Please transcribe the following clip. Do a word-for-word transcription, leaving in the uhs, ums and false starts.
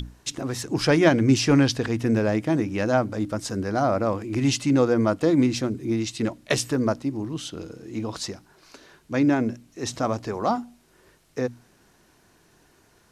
Usaian misioneste egiten dela ikan, egia da, aipatzen dela, giristino den batek, giristino esten bati buruz uh, igortzia. Baina ez da bateola,